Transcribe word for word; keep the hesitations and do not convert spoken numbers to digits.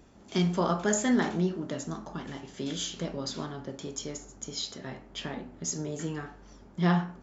And for a person like me who does not quite like fish, that was one of the tastiest dish that I tried. It's amazing ah ya